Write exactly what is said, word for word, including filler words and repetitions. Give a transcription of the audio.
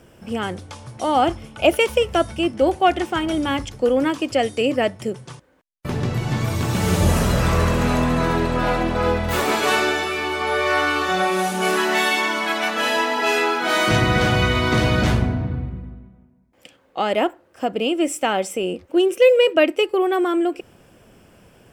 ध्यान। और एफएफए कप के दो क्वार्टर फाइनल मैच कोरोना के चलते रद्द। और अब खबरें विस्तार से। क्वींसलैंड में बढ़ते कोरोना मामलों के